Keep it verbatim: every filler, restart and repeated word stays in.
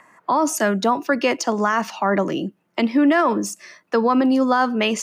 Also, don't forget to laugh heartily. And who knows, the woman you love may